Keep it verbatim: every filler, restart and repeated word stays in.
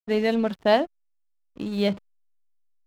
Rey del Mortal y